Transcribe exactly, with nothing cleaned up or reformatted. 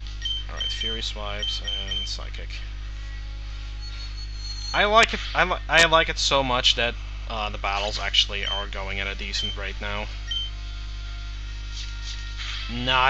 Alright, Fury Swipes and Psychic. I like it. I, li I like it so much that uh, the battles actually are going at a decent rate now. Not